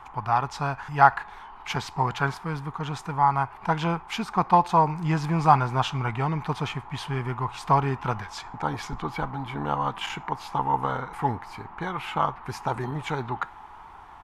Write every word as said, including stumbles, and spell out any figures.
w gospodarce, jak przez społeczeństwo jest wykorzystywane. Także wszystko to, co jest związane z naszym regionem, to, co się wpisuje w jego historię i tradycję. Ta instytucja będzie miała trzy podstawowe funkcje. Pierwsza, wystawienniczo-edukacyjna.